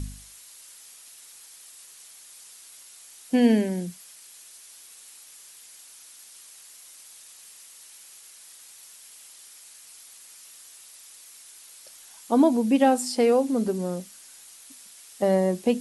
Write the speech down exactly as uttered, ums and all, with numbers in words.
Hımm. Ama bu biraz şey olmadı mı? Eee, pek